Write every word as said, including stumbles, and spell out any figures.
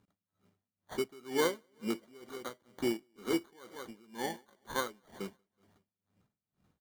Cette loi ne pourrait être appliquée rétroactivement à Price.